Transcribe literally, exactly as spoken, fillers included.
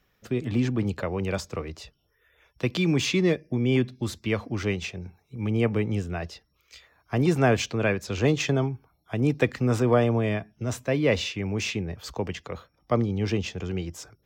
лишь бы никого не расстроить. Такие мужчины умеют успех у женщин. Мне бы не знать. Они знают, что нравится женщинам. Они так называемые настоящие мужчины, в скобочках, по мнению женщин, разумеется.